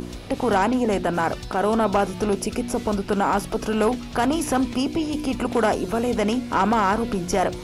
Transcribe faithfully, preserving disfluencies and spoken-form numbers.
రానియలేదన్నారు. Corona బాధితులు చికిత్స పొందుతున్న ఆసుపత్రుల్లో కనీసం పీపీఈ కిట్లు కూడా ఇవ్వలేదని ఆమె ఆరోపించారు.